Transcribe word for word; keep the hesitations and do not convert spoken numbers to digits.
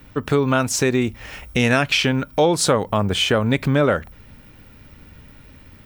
Liverpool, Man City in action. Also on the show, Nick Miller